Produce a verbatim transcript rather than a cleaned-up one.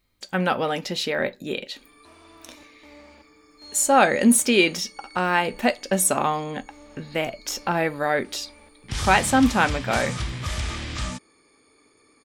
I'm not willing to share it yet. So instead, I picked a song that I wrote quite some time ago.